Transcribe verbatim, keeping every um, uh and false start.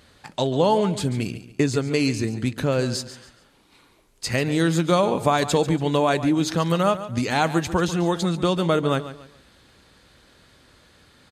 alone to me is amazing because ten years ago, if I had told people no I D was coming up, the average person who works in this building might have been like,